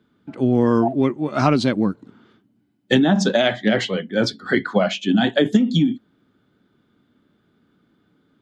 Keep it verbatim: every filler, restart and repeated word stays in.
or what? How does that work? And that's actually, actually that's a great question. I, I think you